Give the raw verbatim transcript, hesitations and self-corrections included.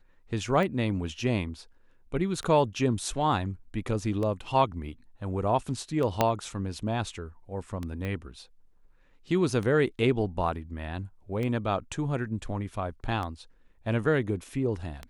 His right name was James, but he was called Jim Swime because he loved hog meat and would often steal hogs from his master or from the neighbors. He was a very able-bodied man, weighing about two hundred twenty-five pounds, and a very good field hand.